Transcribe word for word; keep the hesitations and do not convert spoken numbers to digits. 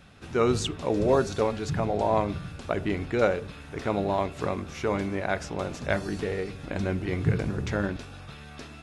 Those awards don't just come along by being good. They come along from showing the excellence every day and then being good in return.